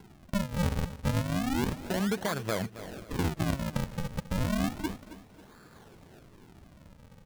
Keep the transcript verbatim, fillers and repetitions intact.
Tendo carvão.